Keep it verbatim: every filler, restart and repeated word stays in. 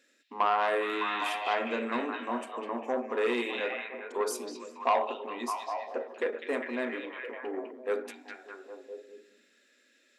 mas ainda não, não, tipo, não comprei, ainda tô assim, falta com isso, até porque é tempo, né, amigo? Tipo, eu